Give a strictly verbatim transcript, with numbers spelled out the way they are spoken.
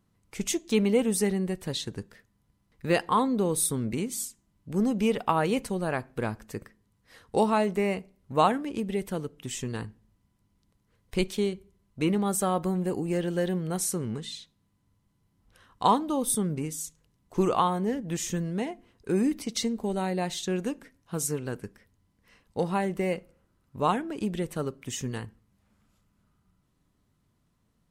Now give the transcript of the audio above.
Küçük gemiler üzerinde taşıdık. Ve andolsun biz bunu bir ayet olarak bıraktık. O halde var mı ibret alıp düşünen? Peki benim azabım ve uyarılarım nasılmış? Andolsun biz Kur'an'ı düşünme, öğüt için kolaylaştırdık, hazırladık. O halde var mı ibret alıp düşünen?